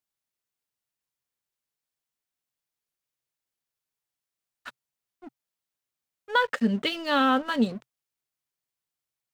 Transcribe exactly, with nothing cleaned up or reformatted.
那肯定啊，那你